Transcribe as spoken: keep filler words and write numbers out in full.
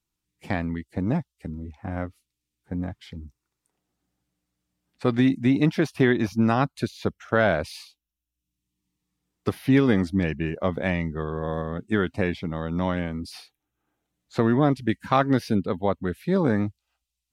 can we connect? Can we have connection? So the, the interest here is not to suppress the feelings maybe of anger or irritation or annoyance. So we want to be cognizant of what we're feeling,